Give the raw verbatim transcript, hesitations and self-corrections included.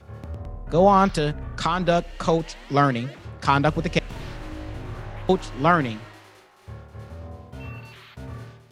Go on to Conduct Coach Learning, Conduct with the K, Coach Learning.